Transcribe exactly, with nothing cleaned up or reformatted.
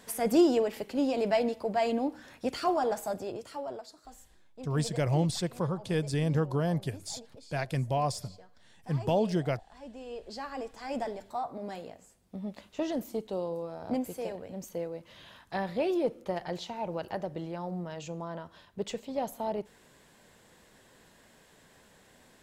السدية والفكرية اللي بينك وبينه يتحول لصديق، يتحول لشخص. Teresa got homesick for her kids and her grandkids back in Boston. And Bulger got هيدي جعلت هيدا اللقاء مميز. شو جنسيته؟ نمساوي. نمساوي. غاية الشعر والأدب اليوم جمانة بتشوفيها صارت